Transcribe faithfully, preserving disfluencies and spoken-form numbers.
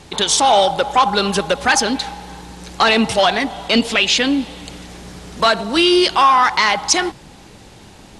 To solve the problems of the present, unemployment, inflation, but we are attempting